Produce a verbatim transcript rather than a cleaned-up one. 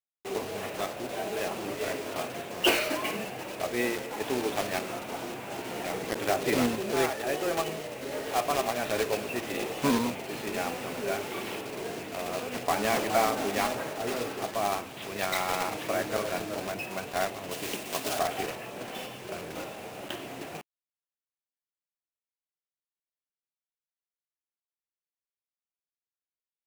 bagus untuk yang menurut saya depan. Tapi itu urusan yang yang federasi lah. Hmm. Nah, ya itu memang apa namanya dari kompetisi, hmm. kompetisinya mudah-mudahan uh, depannya kita punya apa punya striker dan pemain-pemain sayap yang lebih bagus.